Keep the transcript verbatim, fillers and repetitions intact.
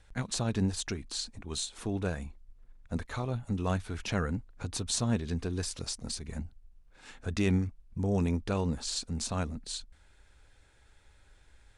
Outside in the streets it was full day, and the colour and life of Charon had subsided into listlessness again, a dim, morning dullness and silence.